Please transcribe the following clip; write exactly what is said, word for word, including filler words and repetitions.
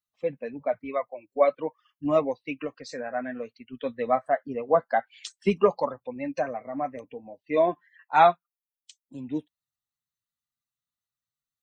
oferta educativa con cuatro nuevos ciclos que se darán en los institutos de Baza y de Huesca, ciclos correspondientes a las ramas de automoción, a industria